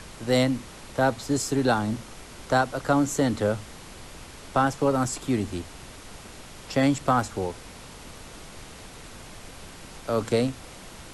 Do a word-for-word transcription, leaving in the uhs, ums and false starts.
Then tap this three line, tap Account Center, Password and Security. Change password. Okay.